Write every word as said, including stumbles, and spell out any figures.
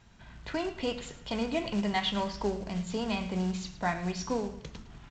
Twin Peaks Canadian International School and Saint Anthony's Primary School.